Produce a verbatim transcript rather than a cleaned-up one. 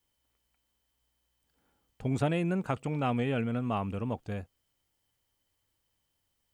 동산에 있는 각종 나무의 열매는 마음대로 먹되